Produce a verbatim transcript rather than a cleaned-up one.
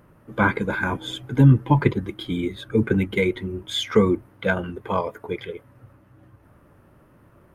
back of the house, but then pocketed the keys, opened the gate and strode down the path quickly.